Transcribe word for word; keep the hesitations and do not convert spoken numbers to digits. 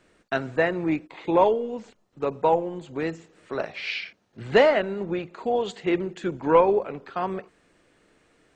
and then we clothed the bones with flesh. Then we caused him to grow and come